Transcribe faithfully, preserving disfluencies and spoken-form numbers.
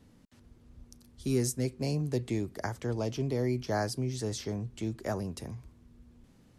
He is nicknamed "The Duke" after legendary jazz musician Duke Ellington.